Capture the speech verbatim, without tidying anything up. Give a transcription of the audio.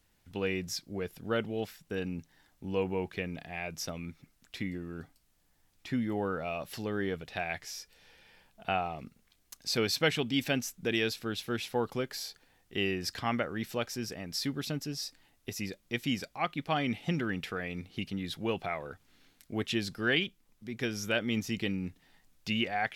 blades with Red Wolf, then Lobo can add some to your to your uh, flurry of attacks. Um, so his special defense that he has for his first four clicks is combat reflexes and super senses. If he's, if he's occupying hindering terrain, he can use willpower, which is great because that means he can deact